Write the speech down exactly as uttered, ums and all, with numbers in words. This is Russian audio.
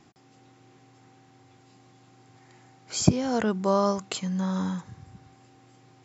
все о рыбалке на